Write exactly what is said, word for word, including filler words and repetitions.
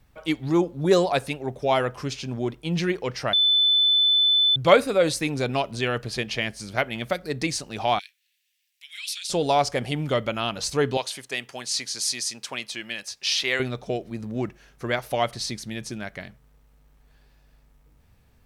It will, I think, require a Christian Wood injury or trade. Both of those things are not zero percent chances of happening. In fact, they're decently high. But we also saw last game him go bananas. Three blocks, fifteen point six assists in twenty-two minutes, sharing the court with Wood for about five to six minutes in that game.